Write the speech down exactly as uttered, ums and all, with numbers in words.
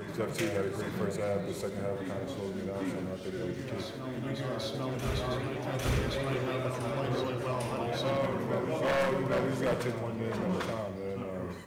Tough team, had a great first half. The second half kind of slowed me down, so I'm not thinking that was the case. Um, uh, we got ten one game at a time, man. Uh,